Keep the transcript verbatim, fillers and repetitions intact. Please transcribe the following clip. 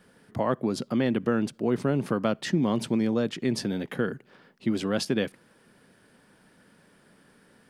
Park was Amanda Burns' boyfriend for about two months when the alleged incident occurred. He was arrested after